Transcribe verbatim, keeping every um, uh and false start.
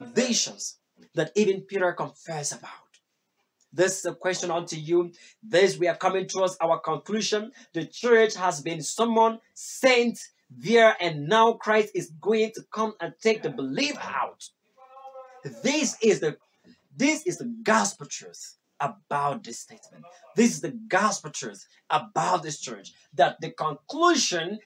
visions that even Peter confessed about. This is a question unto you. This we are coming towards our conclusion. The church has been summoned, sent there, and now Christ is going to come and take the believer out. This is the this is the gospel truth about this statement. This is the gospel truth about this church, that the conclusion